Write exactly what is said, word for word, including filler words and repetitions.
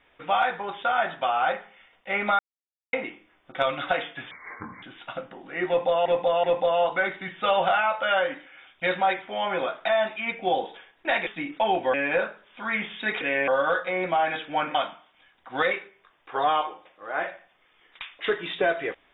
Divide both sides by a minus eighty. Look how nice this is. Just unbelievable. It makes me so happy. Here's my formula. N equals negative c over three sixty over a minus one. Great problem, all right? Tricky step here.